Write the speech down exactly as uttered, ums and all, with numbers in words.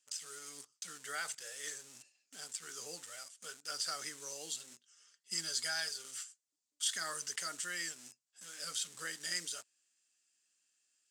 through through draft day and, and through the whole draft. But that's how he rolls, and he and his guys have scoured the country and have some great names up.